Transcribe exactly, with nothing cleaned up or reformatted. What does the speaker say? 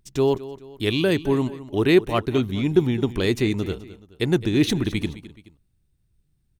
Store എല്ലായ്പ്പോഴും ഒരേ പാട്ടുകൾ വീണ്ടും വീണ്ടും പ്ലേ ചെയ്യുന്നത് എന്നെ ദേഷ്യം പിടിപ്പിക്കുന്നു.